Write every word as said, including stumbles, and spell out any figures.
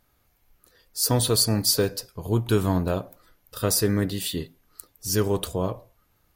cent soixante-sept route de Vendat, tracé modifié, zéro trois,